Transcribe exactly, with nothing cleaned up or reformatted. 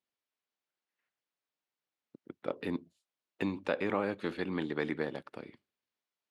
طب إن أنت إيه رأيك في فيلم اللي بالي بالك طيب؟